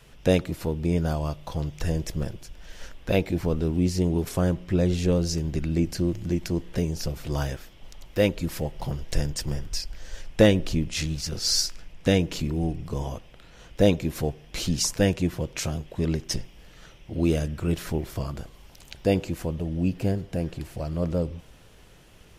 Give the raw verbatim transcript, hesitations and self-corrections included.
Thank you for being our contentment. Thank you for the reason we'll find pleasures in the little, little things of life. Thank you for contentment. Thank you, Jesus. Thank you, oh God. Thank you for peace. Thank you for tranquility. We are grateful, Father. Thank you for the weekend. Thank you for another